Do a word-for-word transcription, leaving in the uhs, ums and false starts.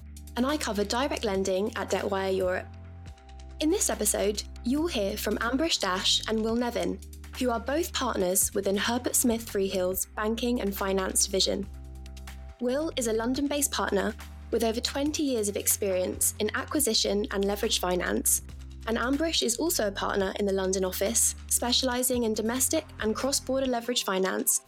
and I cover direct lending at Debtwire Europe. In this episode, you'll hear from Ambrish Dash and Will Nevin, who are both partners within Herbert Smith Freehill's Banking and Finance division. Will is a London-based partner with over twenty years of experience in acquisition and leveraged finance, and Ambrish is also a partner in the London office, specialising in domestic and cross-border leveraged finance